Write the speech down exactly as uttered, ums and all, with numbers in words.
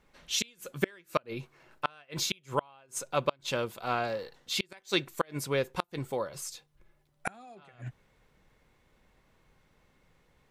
she's very funny, uh, and she draws a bunch of. Uh, she's actually friends with Puffin Forrest. Oh, okay. Uh,